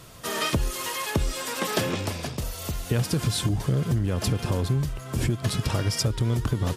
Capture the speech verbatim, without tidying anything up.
Erste Versuche im Jahr zweitausend führten zu Tageszeitungen privater